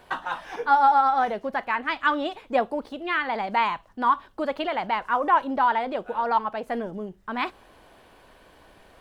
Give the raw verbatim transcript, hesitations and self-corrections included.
เออเออเออเดี๋ยวกูจัดการให้เอางี้เดี๋ยวกูคิดงานหลายๆแบบเนาะกูจะคิดหลายๆแบบ outdoor indoor แล้วเดี๋ยวกูเอาลองเอาไปเสนอมึงเอาไหม